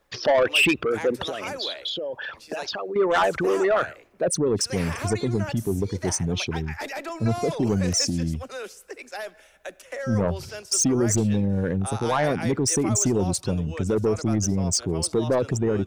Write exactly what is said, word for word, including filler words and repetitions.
far like, cheaper than planes. So that's like, how we arrived where we are. Way? That's well explained, because like, I think when people look at this initially, like, I, I, I don't and especially know. when they it's see, just one of those things. I have a terrible you know, sense of Sila's in there, and it's like, uh, well, why aren't Nickel State and Sila just playing? Because they're both Louisiana schools. But well, because they already